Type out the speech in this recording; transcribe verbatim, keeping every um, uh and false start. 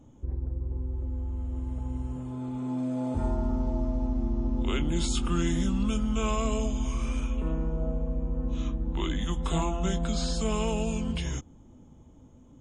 When you're screaming out, but you can't make a sound.